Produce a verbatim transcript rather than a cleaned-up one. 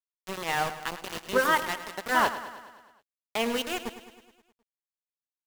you know, I'm going to use right. as much of the product. And we didn't.